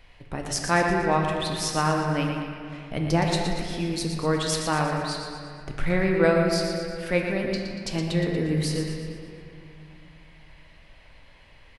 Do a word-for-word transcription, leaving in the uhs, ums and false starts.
By the sky-blue waters of Slough Lake, and decked with the hues of gorgeous flowers, the prairie rose, fragrant, tender, elusive,